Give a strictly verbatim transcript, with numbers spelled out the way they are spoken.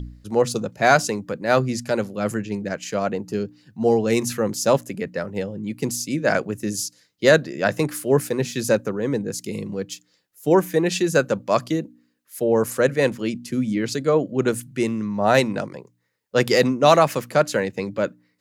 more so the passing, but now he's kind of leveraging that shot into more lanes for himself to get downhill. And you can see that with his, he had, I think, four finishes at the rim in this game, which four finishes at the bucket for Fred VanVleet two years ago would have been mind numbing. Like, and not off of cuts or anything, but